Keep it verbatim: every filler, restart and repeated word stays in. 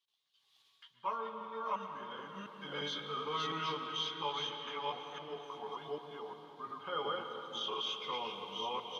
Repelled such charms.